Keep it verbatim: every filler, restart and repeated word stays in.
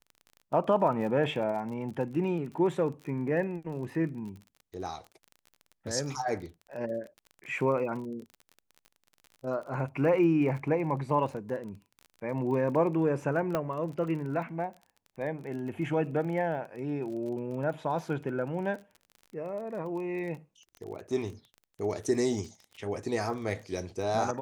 اه طبعا يا باشا، يعني انت اديني كوسة وبتنجان وسيبني. العب. بس في فاهم. حاجة. آه شوية يعني. آه هتلاقي هتلاقي مجزرة صدقني. فاهم، وبرضه يا سلام لو معاهم طاجن اللحمة. فاهم، اللي فيه شوية بامية ايه ونفس عصرة الليمونة. يا لهوي. شوقتني. شوقتني. شوقتني يا عمك، ده انت ما انا